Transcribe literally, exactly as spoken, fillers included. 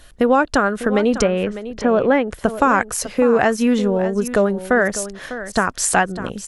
They walked on for many days, till at length the fox, who, as usual, was going first, stopped suddenly.